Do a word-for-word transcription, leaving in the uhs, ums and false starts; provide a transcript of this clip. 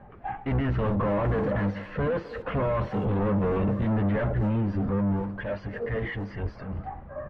It is regarded as first-class level in the Japanese level classification system.